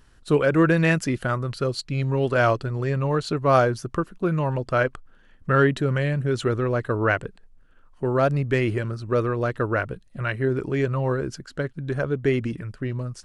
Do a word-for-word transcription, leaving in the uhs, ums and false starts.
So Edward and Nancy found themselves steamrolled out, and Leonora survives, the perfectly normal type, married to a man who is rather like a rabbit. For Rodney Bayham is rather like a rabbit, and I hear that Leonora is expected to have a baby in three months'